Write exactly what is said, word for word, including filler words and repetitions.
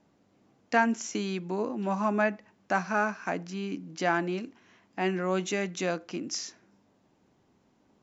Tan See Boo, Mohamed Taha Haji Jamil and Roger Jenkins.